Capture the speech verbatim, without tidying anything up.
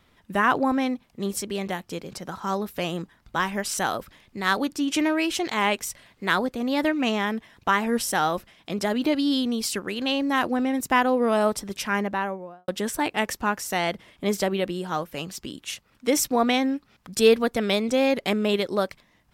That woman needs to be inducted into the Hall of Fame by herself, not with D-Generation X, not with any other man, by herself. And W W E needs to rename that Women's Battle Royal to the China Battle Royal, just like X-Pac said in his W W E Hall of Fame speech. This woman did what the men did and made it look